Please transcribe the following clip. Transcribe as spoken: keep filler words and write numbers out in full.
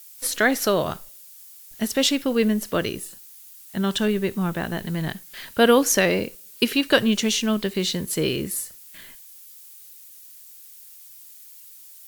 stressor, especially for women's bodies. And I'll tell you a bit more about that in a minute. But also, if you've got nutritional deficiencies,